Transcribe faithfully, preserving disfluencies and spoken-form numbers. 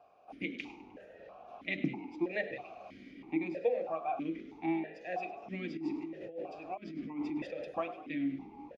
peak. It peaks magnetic. Because the bottom part of that look, and as it rises in the bottom, as it rises in priority, we start to break it down